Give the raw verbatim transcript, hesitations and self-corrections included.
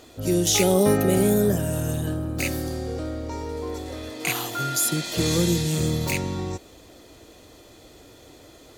You showed me love. I was secure in you.